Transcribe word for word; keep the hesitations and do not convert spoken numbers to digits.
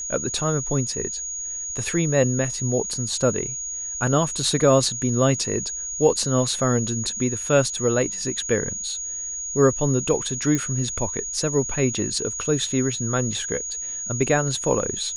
At the time appointed, the three men met in Watson's study, and after cigars had been lighted, Watson asked Farrington to be the first to relate his experience, whereupon the doctor drew from his pocket several pages of closely written manuscript and began as follows.